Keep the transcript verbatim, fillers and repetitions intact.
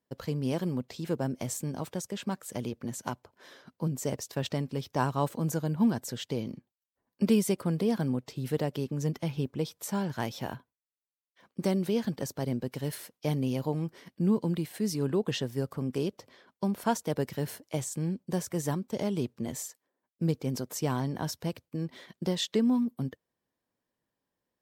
primären Motive beim Essen auf das Geschmackserlebnis ab und selbstverständlich darauf, unseren Hunger zu stillen. Die sekundären Motive dagegen sind erheblich zahlreicher. Denn während es bei dem Begriff Ernährung nur um die physiologische Wirkung geht, umfasst der Begriff Essen das gesamte Erlebnis mit den sozialen Aspekten der Stimmung und